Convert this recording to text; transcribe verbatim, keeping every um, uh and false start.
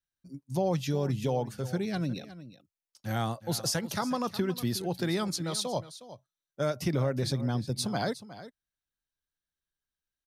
vad gör jag för föreningen? Ja, och sen kan man naturligtvis, återigen som jag sa, tillhöra det segmentet som är